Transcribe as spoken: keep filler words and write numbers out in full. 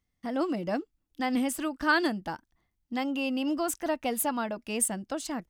Hello madam, ನನ್ ಹೆಸ್ರು ಖಾನ್ ಅಂತ. ನಂಗೆ ನಿಮ್ಗೋಸ್ಕರ ಕೆಲ್ಸ ಮಾಡೋಕೆ ಸಂತೋಷ ಆಗ್ತಿದೆ.